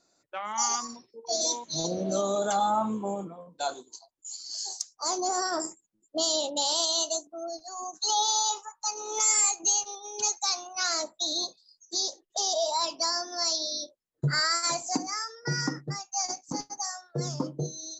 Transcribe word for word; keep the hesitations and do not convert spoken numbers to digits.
राम बोलो राम बोलो दादू मेरे गुरु देव कन्ना दिन कन्ना की की ए अडमई आसलम अदसलमई